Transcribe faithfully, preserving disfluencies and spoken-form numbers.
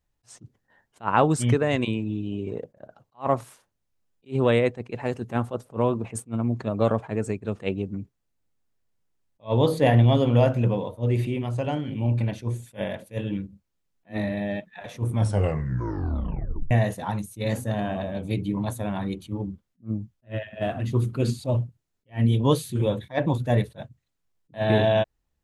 فعاوز كده مم. يعني اعرف ايه هواياتك، ايه الحاجات اللي بتعملها في وقت فراغ، بحيث ان انا ممكن اجرب حاجه زي كده وتعجبني. هو بص، يعني معظم الوقت اللي ببقى فاضي فيه مثلا ممكن اشوف آه، فيلم، آه، اشوف مثلا عن السياسة فيديو مثلا على اليوتيوب، مم. آه، اشوف قصة. يعني بص، بيبقى في حاجات مختلفة. اوكي.